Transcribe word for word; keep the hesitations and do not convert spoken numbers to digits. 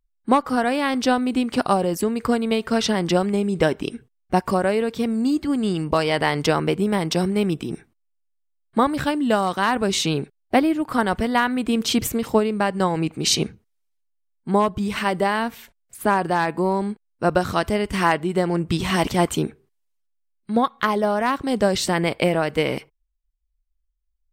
ما کارایی انجام میدیم که آرزو میکنیم ای کاش انجام نمیدادیم و کارایی رو که میدونیم باید انجام بدیم انجام نمیدیم. ما میخوایم لاغر باشیم ولی رو کاناپه لم میدیم، چیپس میخوریم، بعد ناامید میشیم. ما بی هدف، سردرگم و به خاطر تردیدمون بی حرکتیم. ما علیرغم داشتن اراده